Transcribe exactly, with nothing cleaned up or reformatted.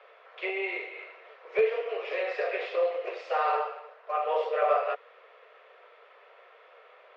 que vejam com urgência a questão do P S A R com a nosso gravatar.